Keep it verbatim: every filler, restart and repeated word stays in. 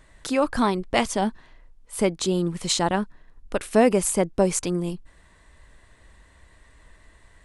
"Your kind better," said Jean with a shudder, but Fergus said boastingly,